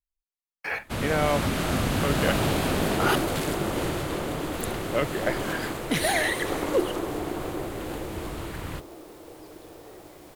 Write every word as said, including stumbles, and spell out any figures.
You know, okay. Okay.